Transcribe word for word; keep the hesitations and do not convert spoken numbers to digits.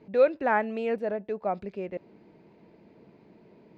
Don't plan meals that are too complicated.